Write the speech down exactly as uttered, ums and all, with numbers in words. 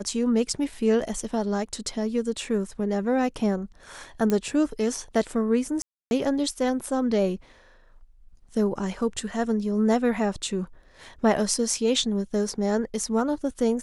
you makes me feel as if I'd like to tell you the truth whenever I can, and the truth is that for reasons you may understand someday, though I hope to heaven you'll never have to, my association with those men is one of the things